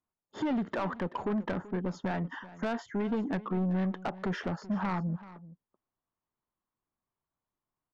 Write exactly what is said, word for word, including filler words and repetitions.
Hier liegt auch der Grund dafür, dass wir ein First Reading Agreement abgeschlossen haben.